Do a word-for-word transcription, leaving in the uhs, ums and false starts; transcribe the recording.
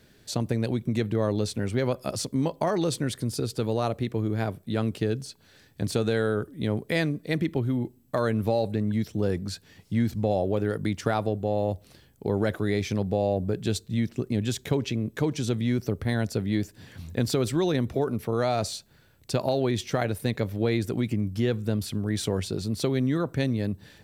something that we can give to our listeners. We have a, a, our listeners consist of a lot of people who have young kids, and so they're, you know, and and people who are involved in youth leagues, youth ball, whether it be travel ball or recreational ball, but just youth, you know, just coaching, coaches of youth or parents of youth. And so it's really important for us to always try to think of ways that we can give them some resources. And so in your opinion,